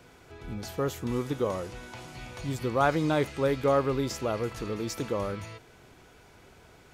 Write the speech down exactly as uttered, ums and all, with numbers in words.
You must first remove the guard. Use the riving knife blade guard release lever to release the guard.